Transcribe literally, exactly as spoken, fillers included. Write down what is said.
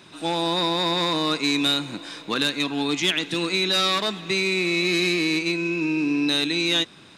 قائمة ولئن رجعت إلى ربي إن لي